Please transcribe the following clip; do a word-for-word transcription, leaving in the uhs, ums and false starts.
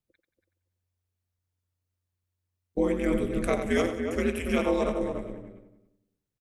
Oynuyordu. DiCaprio köle tüccarı olarak oynuyordu.